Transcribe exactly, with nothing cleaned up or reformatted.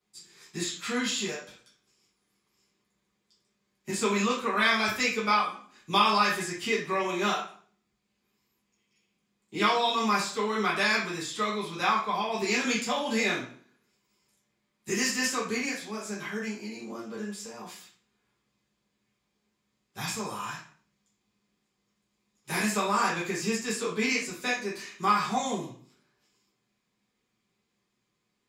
This cruise ship. And so we look around, I think about my life as a kid growing up. Y'all all know my story. My dad with his struggles with alcohol. The enemy told him that his disobedience wasn't hurting anyone but himself. That's a lie. That is a lie, because his disobedience affected my home.